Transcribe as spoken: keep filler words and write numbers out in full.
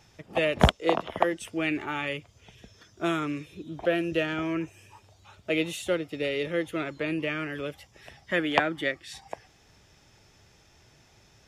that it hurts when I um, bend down. Like I just started today. It hurts when I bend down or lift heavy objects.